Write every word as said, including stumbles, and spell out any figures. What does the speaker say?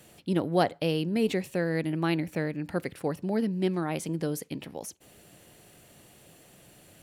you know, what a major third and a minor third and a perfect fourth, more than memorizing those intervals.